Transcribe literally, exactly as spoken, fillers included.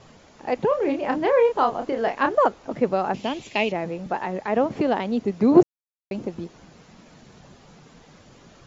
I don't really, I've never really thought about it. Like, I'm not, okay, well, I've done skydiving, but I, I don't feel like I need to do skydiving to be